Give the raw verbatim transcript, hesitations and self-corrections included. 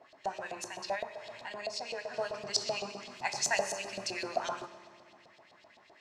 Body center. I'm going to show you a couple of conditioning exercises you can do um,